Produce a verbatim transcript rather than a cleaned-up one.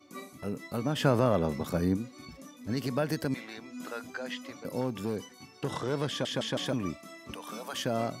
על, על מה שעבר עליו בחיים. אני קיבלתי את המילים, התרגשתי מאוד, ותוך רבע שעה, תוך רבע שעה,